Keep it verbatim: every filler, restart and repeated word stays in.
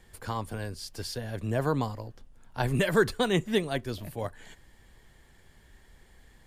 confidence to say I've never modeled. I've never done anything like this before.